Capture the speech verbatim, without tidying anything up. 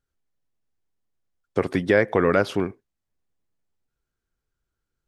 Tortilla de color azul.